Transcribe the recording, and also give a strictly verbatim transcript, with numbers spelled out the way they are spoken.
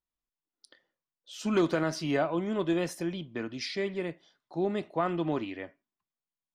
Sull'eutanasia ognuno deve essere libero di scegliere come e quando morire.